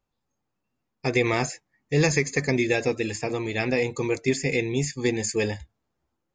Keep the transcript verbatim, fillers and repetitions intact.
Además, es la sexta candidata del estado Miranda en convertirse en Miss Venezuela.